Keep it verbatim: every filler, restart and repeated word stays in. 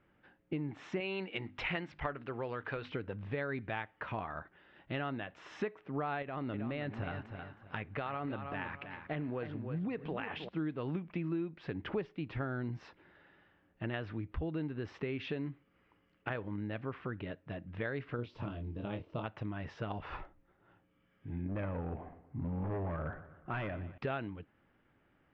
insane, intense part of the roller coaster, the very back car. And on that sixth ride on the Manta, I got on the back and was whiplashed through the loop-de-loops and twisty turns. And as we pulled into the station, I will never forget that very first time that I thought to myself, no more. I am done with